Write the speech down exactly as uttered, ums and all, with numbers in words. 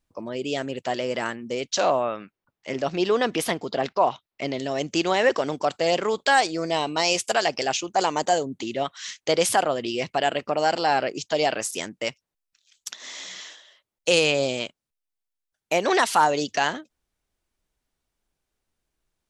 como diría Mirta Legrand. De hecho, el dos mil uno empieza en Cutralcó, en el noventa y nueve, con un corte de ruta y una maestra a la que la yuta la mata de un tiro, Teresa Rodríguez, para recordar la historia reciente. Eh, en una fábrica,